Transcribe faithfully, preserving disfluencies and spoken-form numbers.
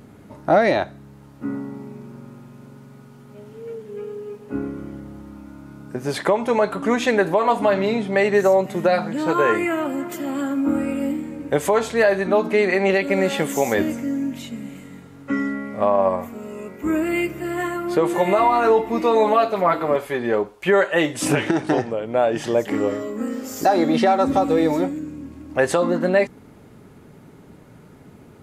Oh yeah. It has come to my conclusion that one of my memes made it on to Dagelijks A D. Unfortunately, I did not gain any recognition from it. Oh. So from now on I will put on a watermark on my video. Pure AIDS. Nice, lekker hoor. Nou, je hebt je shout-out gehad hoor jongen. Het is altijd de next.